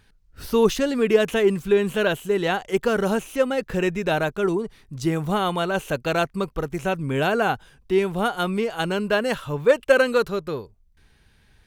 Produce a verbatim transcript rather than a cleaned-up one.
Social मीडियाचा influencer असलेल्या एका रहस्यमय खरेदीदाराकडून जेव्हा आम्हाला सकारात्मक प्रतिसाद मिळाला तेव्हा आम्ही आनंदाने हवेत तरंगत होतो.